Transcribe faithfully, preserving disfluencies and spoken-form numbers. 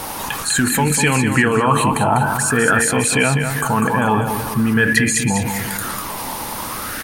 Su función biológica se asocia con el mimetismo.